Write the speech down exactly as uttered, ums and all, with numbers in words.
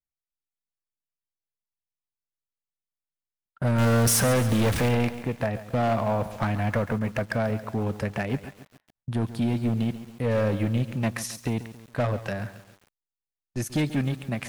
a, sir D F A एक type का और फाइनाइट ऑटोमेटा का एक वो होता है टाइप, जो कि एक यूनिक यूनिक नेक्स्ट स्टेट का होता है, जिसकी एक यूनिक नेक्स्ट